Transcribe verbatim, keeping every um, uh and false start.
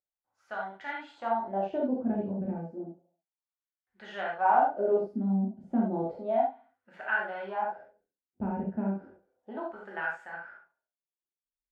Są częścią naszego krajobrazu. Drzewa rosną samotnie w alejach, parkach lub w lasach.